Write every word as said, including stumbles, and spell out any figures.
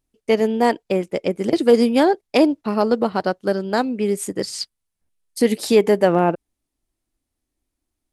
özelliklerinden elde edilir ve dünyanın en pahalı baharatlarından birisidir. Türkiye'de de var.